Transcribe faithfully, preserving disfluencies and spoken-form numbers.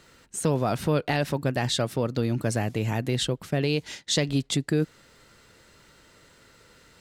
Szóval for, elfogadással forduljunk az á dé há dé-sok felé, segítsük ők.